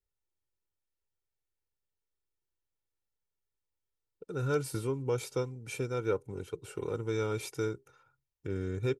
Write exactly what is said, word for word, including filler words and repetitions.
Yani her sezon baştan bir şeyler yapmaya çalışıyorlar veya işte e, hep